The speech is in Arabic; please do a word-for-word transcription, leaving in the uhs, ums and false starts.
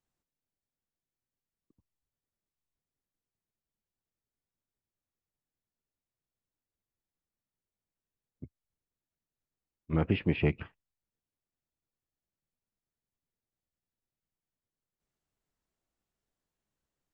مفيش مشاكل.